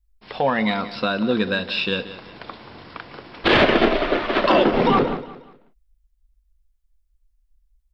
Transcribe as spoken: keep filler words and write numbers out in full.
Pouring outside, look at that shit. Oh, fuck!